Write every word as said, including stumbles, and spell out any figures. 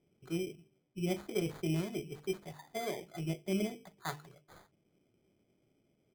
Yesterday's humanity is just a herd of your imminent apocalypse.